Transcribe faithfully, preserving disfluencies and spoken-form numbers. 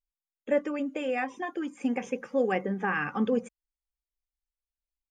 Rydw i'n deall nad wyt ti'n gallu clywed yn dda, ond wyt